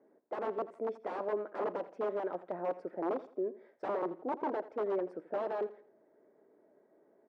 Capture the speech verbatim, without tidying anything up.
Dabei geht es nicht darum, alle Bakterien auf der Haut zu vernichten, sondern die guten Bakterien zu fördern